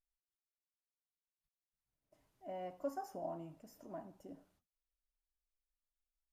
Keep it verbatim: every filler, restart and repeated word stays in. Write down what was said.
E cosa suoni? Che strumenti?